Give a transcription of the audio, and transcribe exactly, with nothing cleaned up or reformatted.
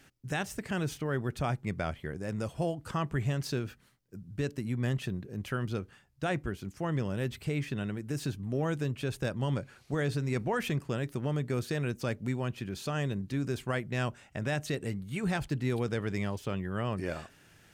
That's the kind of story we're talking about here. And the whole comprehensive bit that you mentioned in terms of diapers and formula and education. And I mean, this is more than just that moment. Whereas in the abortion clinic, the woman goes in and it's like, we want you to sign and do this right now. And that's it. And you have to deal with everything else on your own. Yeah.